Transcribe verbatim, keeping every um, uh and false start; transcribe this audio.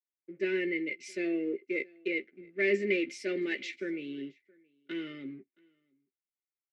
done, and it's so it it resonates so much for me. Um,